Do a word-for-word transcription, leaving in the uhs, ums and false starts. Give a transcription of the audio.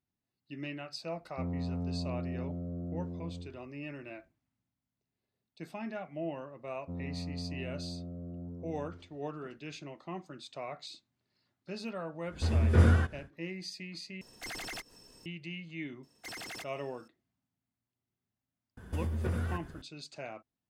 You may not sell copies of this audio or post it on the internet. To find out more about A C C S or to order additional conference talks, visit our website at a c c e d u dot org. Look for the Conferences tab.